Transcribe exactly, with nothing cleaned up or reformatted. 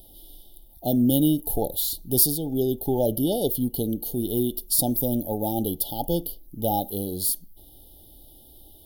A mini course. This is a really cool idea if you can create something around a topic that is